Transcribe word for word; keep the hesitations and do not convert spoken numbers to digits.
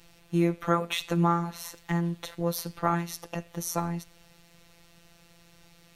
He approached the mass and was surprised at the size.